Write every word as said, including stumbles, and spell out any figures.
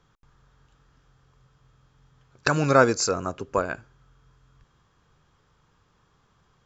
кому нравится она тупая